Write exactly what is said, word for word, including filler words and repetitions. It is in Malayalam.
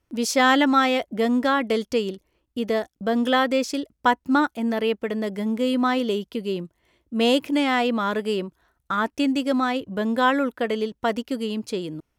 വിശാലമായ ഗംഗാ ഡെൽറ്റയിൽ, ഇത് ബംഗ്ലാദേശിൽ പദ്മ എന്നറിയപ്പെടുന്ന ഗംഗയുമായി ലയിക്കുകയും മേഘ്നയായി മാറുകയും ആത്യന്തികമായി ബംഗാൾ ഉൾക്കടലിൽ പതിക്കുകയും ചെയ്യുന്നു.